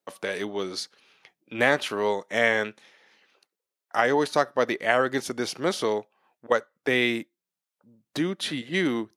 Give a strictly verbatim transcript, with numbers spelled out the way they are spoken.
that it was natural. And I always talk about the arrogance of dismissal. What they do to you,